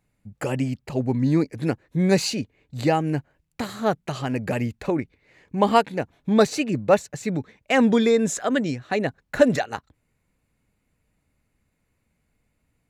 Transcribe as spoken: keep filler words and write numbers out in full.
ꯒꯥꯔꯤ ꯊꯧꯕ ꯃꯤꯑꯣꯏ ꯑꯗꯨꯅ ꯉꯁꯤ ꯌꯥꯝꯅ ꯇꯍꯥ-ꯇꯍꯥꯅ ꯒꯥꯔꯤ ꯊꯧꯔꯤ꯫ ꯃꯍꯥꯛꯅ ꯃꯁꯤꯒꯤ ꯕꯁ ꯑꯁꯤꯕꯨ ꯑꯦꯝꯕꯨꯂꯦꯟꯁ ꯑꯃꯅꯤ ꯍꯥꯏꯅ ꯈꯟꯖꯥꯠꯂꯥ?